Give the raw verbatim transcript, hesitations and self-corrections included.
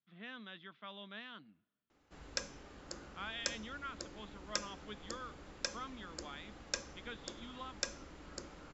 him as your fellow man. Uh, and you're not supposed to run off with your from your wife because you love her.